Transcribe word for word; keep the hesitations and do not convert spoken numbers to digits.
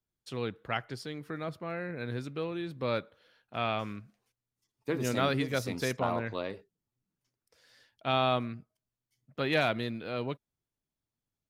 necessarily practicing for Nussmeier and his abilities, but um, you know, same, now that he's got some tape on there. Play. Um, but yeah, I mean, uh, what